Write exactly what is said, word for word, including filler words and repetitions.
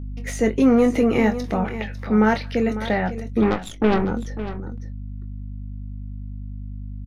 växer ingenting ätbart på mark eller träd i mars månad.